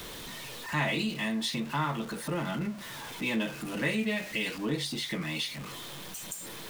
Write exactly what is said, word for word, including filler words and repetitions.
Hy en syn aadlike freonen wiene wrede, egoïstyske minsken.